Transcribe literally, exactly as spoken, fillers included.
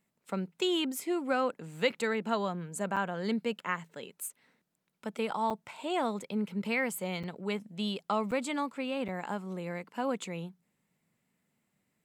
from Thebes who wrote victory poems about Olympic athletes. But they all paled in comparison with the original creator of lyric poetry.